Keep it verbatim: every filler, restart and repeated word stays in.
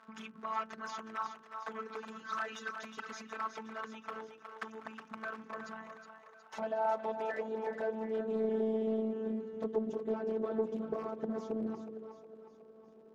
की बात न सुनना, समझ लो ये ख्वाहिश रखी कि किसी तरह तुम नरमी करो तो वो भी नरम पड़ जाए। फला तुतिई मुकज़्ज़िबीन, तो तुम झुठलाने वालों की बात न सुनना।